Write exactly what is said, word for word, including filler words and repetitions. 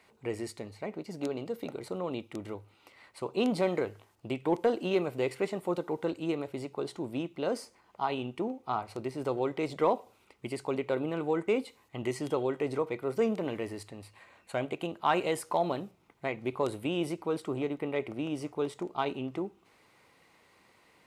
resistance, right, which is given in the figure, so no need to draw. So in general, the total E M F, the expression for the total E M F is equals to V plus I into R. So this is the voltage drop, which is called the terminal voltage, and this is the voltage drop across the internal resistance. So I am taking I as common, right, because V is equals to, here you can write V is equals to I into